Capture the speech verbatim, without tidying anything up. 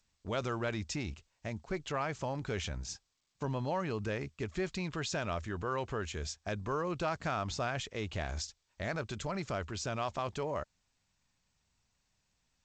weather-ready teak, and quick-dry foam cushions. For Memorial Day, get fifteen percent off your Burrow purchase at burrow.com slash ACAST and up to twenty-five percent off outdoor.